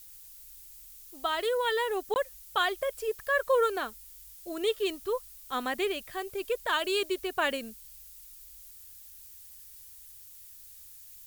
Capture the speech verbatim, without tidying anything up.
বাড়িওয়ালার ওপর পাল্টা চিৎকার কোরো না। উনি কিন্তু আমাদের এখান থেকে তাড়িয়ে দিতে পারেন।